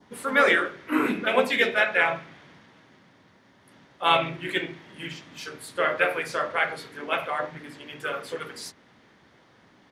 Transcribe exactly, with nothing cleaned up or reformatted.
familiar. And once you get that down, um, you can you sh should start definitely start practice with your left arm, because you need to sort of